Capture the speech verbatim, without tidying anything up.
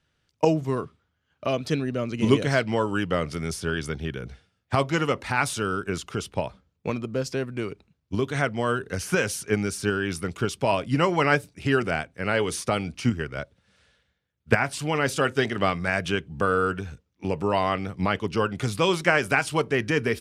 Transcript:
over um, ten rebounds a game. Luka yes. had more rebounds in this series than he did. How good of a passer is Chris Paul? One of the best to ever do it. Luka had more assists in this series than Chris Paul. You know, when I hear that, and I was stunned to hear that, that's when I start thinking about Magic, Bird, LeBron, Michael Jordan, because those guys, that's what they did. They